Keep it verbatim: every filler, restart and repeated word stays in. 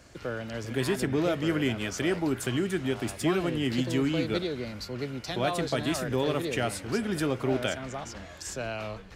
В газете было объявление: требуются люди для тестирования видеоигр. Платим по десять долларов в час. Выглядело круто.